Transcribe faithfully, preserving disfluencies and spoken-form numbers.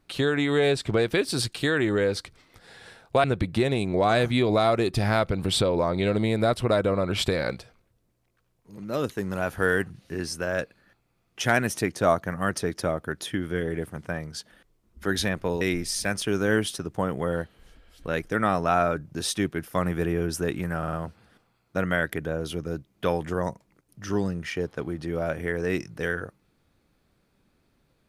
security risk. But if it's a security risk, like in the beginning, why have you allowed it to happen for so long? You know what I mean? That's what I don't understand. Another thing that I've heard is that China's TikTok and our TikTok are two very different things. For example, they censor theirs to the point where, like, they're not allowed the stupid, funny videos that, you know, that America does, or the dull, drool, drooling shit that we do out here. They, they're